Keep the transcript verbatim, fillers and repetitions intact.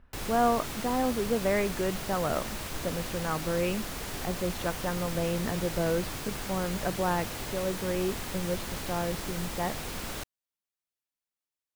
"Well, Giles is a very good fellow," said Mister Nalbury, as they struck down the lane under boughs which formed a black filigree in which the stars seemed set.